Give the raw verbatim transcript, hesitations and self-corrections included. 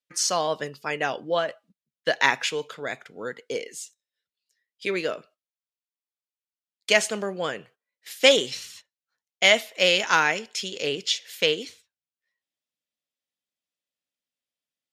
solve and find out what the actual correct word is. Here we go. Guess number one, faith. F A I T H, faith.